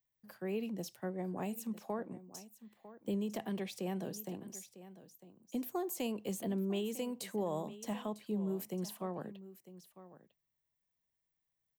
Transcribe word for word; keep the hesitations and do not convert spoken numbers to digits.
creating this program, why it's important. They need to understand those things. Influencing is an amazing tool to help you move things forward.